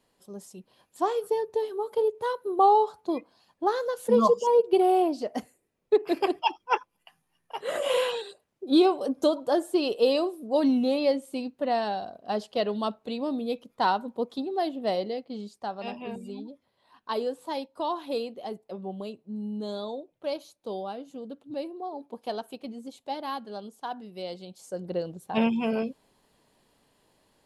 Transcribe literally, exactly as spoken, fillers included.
falou assim: vai ver o teu irmão que ele tá morto lá na frente Nossa. da igreja. E eu, todo, assim, eu olhei assim pra... Acho que era uma prima minha que tava, um pouquinho mais velha, que a gente tava na uhum. cozinha. Aí eu saí correndo. A mamãe não prestou ajuda pro meu irmão, porque ela fica desesperada, ela não sabe ver a gente sangrando, sabe? Uhum.